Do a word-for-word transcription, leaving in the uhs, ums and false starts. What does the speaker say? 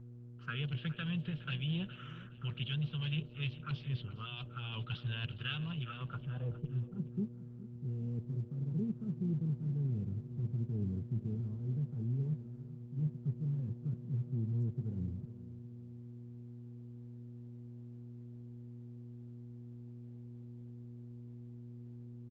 Sabía perfectamente, sabía, porque Johnny Somerville es, hace eso, va a ocasionar drama y va a ocasionar el impacto eh, por un par de risas y por un par de dinero, un poquito de dinero, así que no, ella sabía y esa persona después en su nuevo superamiento.